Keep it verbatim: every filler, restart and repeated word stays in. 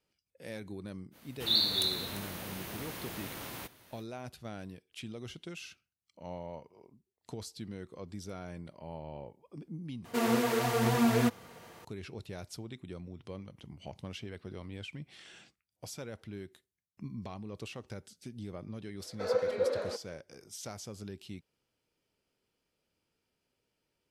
ergo nem ideillő, hanem mondjuk, hogy off-topic. A látvány csillagos ötös, a kosztümök, a design, a mind. Akkor is ott játszódik, ugye a múltban, nem tudom, hatvanas évek vagy valami ilyesmi. A szereplők bámulatosak, tehát nyilván nagyon jó színészeket hoztak össze, száz százalékig